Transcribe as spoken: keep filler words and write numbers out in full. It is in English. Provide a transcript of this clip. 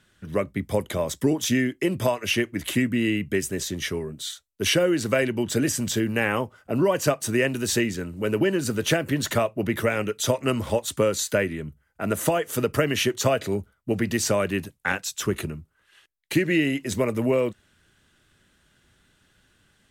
The Rugby Podcast, brought to you in partnership with Q B E Business Insurance. The show is available to listen to now and right up to the end of the season, when the winners of the Champions Cup will be crowned at Tottenham Hotspur Stadium and the fight for the Premiership title will be decided at Twickenham. Q B E is one of the world's